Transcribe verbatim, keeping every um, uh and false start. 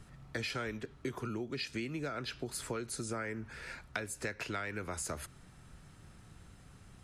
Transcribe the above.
Er scheint ökologisch weniger anspruchsvoll zu sein als der kleine Wasserfall.